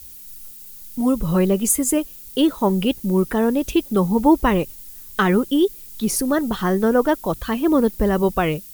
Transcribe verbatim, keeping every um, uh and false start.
মোৰ ভয় লাগিছে যে এই সংগীত মোৰ কাৰণে ঠিক নহ'বও পাৰে আৰু ই কিছুমান ভাল নলগা কথাহে মনত পেলাব পাৰে।